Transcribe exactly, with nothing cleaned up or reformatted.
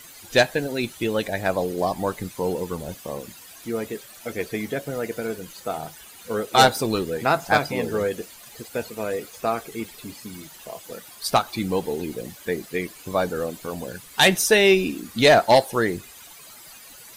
definitely feel like I have a lot more control over my phone. You like it? Okay, so you definitely like it better than stock. Or Absolutely. Not stock Absolutely. Android, to specify stock H T C software. Stock T-Mobile, even. They, they provide their own firmware. I'd say, yeah, all three.